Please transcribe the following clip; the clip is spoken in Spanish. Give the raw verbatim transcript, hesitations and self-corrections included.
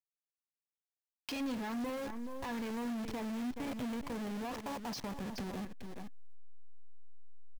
Kenny Gamble agregó inicialmente el eco del bajo a su apertura.